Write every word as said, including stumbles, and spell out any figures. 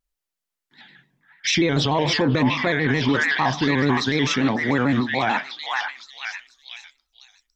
She has also been credited with popularization of wearing black.